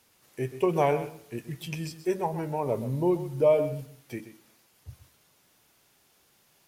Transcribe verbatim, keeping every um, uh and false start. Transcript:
est tonal et utilise énormément la modalité.